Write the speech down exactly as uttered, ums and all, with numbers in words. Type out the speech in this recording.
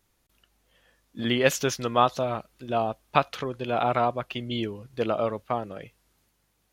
Li estis nomata la "patro de la araba kemio" de la eŭropanoj.